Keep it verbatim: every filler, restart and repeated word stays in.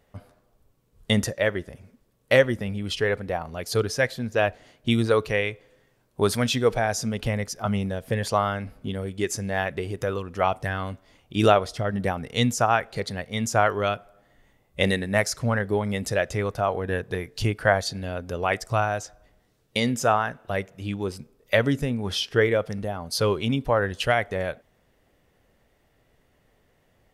into everything. Everything, he was straight up and down. Like, so the sections that he was okay was once you go past the mechanics, I mean, the finish line, you know, he gets in that, they hit that little drop down. Eli was charging down the inside, catching that inside rut. And then the next corner going into that tabletop where the, the kid crashed in the, the lights class, inside, like he was, everything was straight up and down. So any part of the track that